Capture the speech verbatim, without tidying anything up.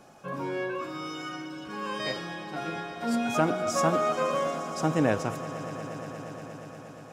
Okay, something? Some, some, something else after.